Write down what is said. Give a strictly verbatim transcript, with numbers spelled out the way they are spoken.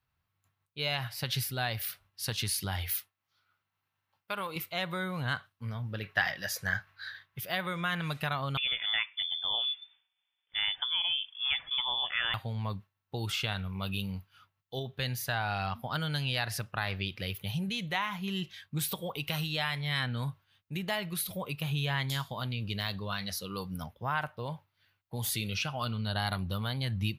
Yeah, such is life. Such is life. Pero if ever nga, no, balik tayo, last na. If ever man na magkaroon ng akong mag-post siya, no, maging open sa kung ano nangyayari sa private life niya. Hindi dahil gusto kong ikahiya niya, no? Hindi dahil gusto kong ikahiya niya kung ano yung ginagawa niya sa loob ng kwarto, kung sino siya, kung anong nararamdaman niya deep